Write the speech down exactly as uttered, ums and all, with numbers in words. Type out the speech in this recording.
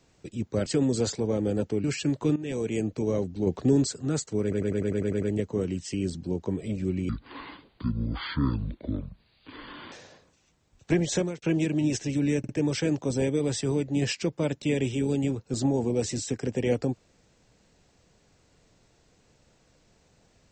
І по цьому, за словами Анатолія Ющенко, не орієнтував блок НУНС на створення коаліції з блоком Юлії Тимошенко. Сама прем'єр-міністр Юлія Тимошенко заявила сьогодні, що партія регіонів змовилась із секретаріатом